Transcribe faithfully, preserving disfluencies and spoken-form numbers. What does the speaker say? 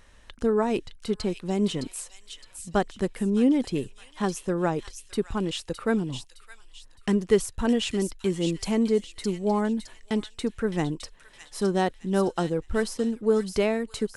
the right to take vengeance, but the community has the right to punish the criminal. And this punishment is intended to warn and to prevent, so that no other person will dare to